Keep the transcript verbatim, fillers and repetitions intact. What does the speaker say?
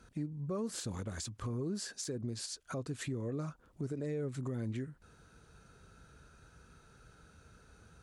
"You both saw it, I suppose," said Miss Altifiorla, with an air of grandeur.